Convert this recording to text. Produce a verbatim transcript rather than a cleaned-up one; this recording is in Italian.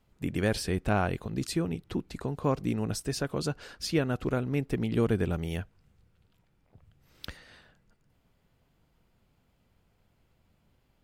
di diverse età e condizioni, tutti concordi in una stessa cosa, sia naturalmente migliore della mia.